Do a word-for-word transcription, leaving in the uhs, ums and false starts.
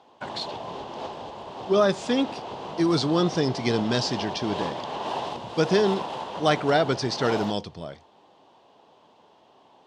Next. Well, I think it was one thing to get a message or two a day. But then, like rabbits, they started to multiply.